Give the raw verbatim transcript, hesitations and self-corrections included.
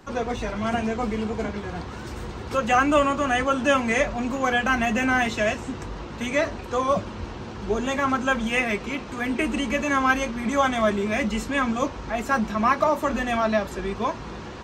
देखो शर्मा रहे, देखो बिल बुक रख ले रहे हैं। तो जान दो, उन्होंने तो नहीं बोलते होंगे, उनको वो रेटा नहीं देना है शायद, ठीक है। तो बोलने का मतलब ये है कि तेईस के दिन हमारी एक वीडियो आने वाली है जिसमें हम लोग ऐसा धमाका ऑफर देने वाले हैं आप सभी को।